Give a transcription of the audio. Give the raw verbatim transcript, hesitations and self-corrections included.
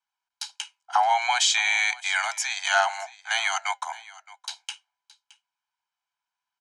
Àwọn ọmọ ṣe ìrántí ìyá wọn lẹ́yìn ọdún kan.